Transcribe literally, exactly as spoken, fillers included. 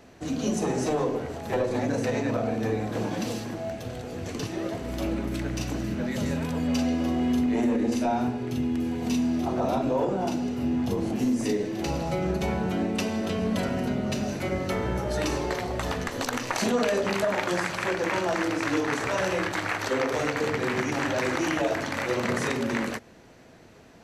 Y quince deseos que la señorita Serena va a aprender en este momento. Ella está apagando ahora los quince. Si no representamos pues fuerte con la Dios y Dios Padre, pero con el que pedimos la alegría de los presentes.